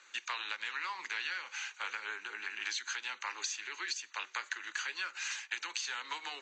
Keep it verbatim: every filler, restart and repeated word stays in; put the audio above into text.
Ils parlent la même langue d'ailleurs. Les Ukrainiens parlent aussi le russe, ils ne parlent pas que l'ukrainien. Et donc il y a un moment